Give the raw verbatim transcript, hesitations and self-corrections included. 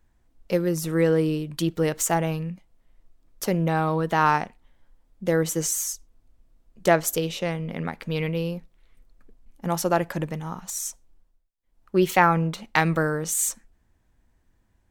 it was really deeply upsetting to know that there was this devastation in my community, and also that it could have been us. We found embers